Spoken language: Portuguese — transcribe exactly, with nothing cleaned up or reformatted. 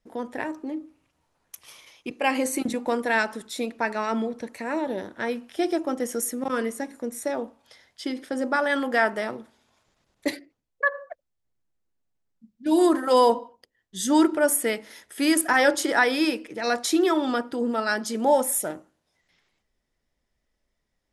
o contrato, né? E para rescindir o contrato tinha que pagar uma multa cara. Aí o que que aconteceu, Simone? Sabe o que aconteceu? Tive que fazer balé no lugar dela. Juro, juro pra você. Fiz, aí eu ti- aí ela tinha uma turma lá de moça.